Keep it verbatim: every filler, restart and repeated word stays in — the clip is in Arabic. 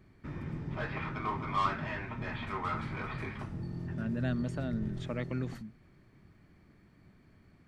احنا عندنا مثلا الشرعي كله في